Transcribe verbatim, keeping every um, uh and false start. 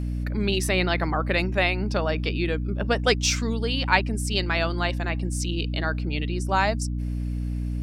me saying like a marketing thing to like get you to, but like truly I can see in my own life and I can see in our community's lives